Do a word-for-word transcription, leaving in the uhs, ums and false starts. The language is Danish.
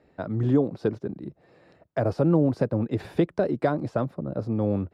million selvstændige. Er der så nogen, sat nogle effekter i gang i samfundet? Altså nogle